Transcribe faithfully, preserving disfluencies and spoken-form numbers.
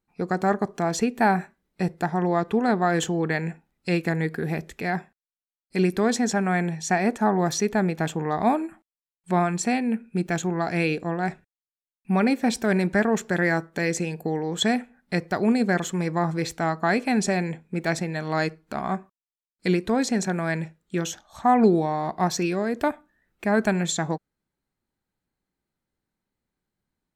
joka tarkoittaa sitä, että haluaa tulevaisuuden eikä nykyhetkeä. Eli toisin sanoen, sä et halua sitä, mitä sulla on, vaan sen, mitä sulla ei ole. Manifestoinnin perusperiaatteisiin kuuluu se, että universumi vahvistaa kaiken sen, mitä sinne laittaa. Eli toisin sanoen, jos haluaa asioita, käytännössä ho-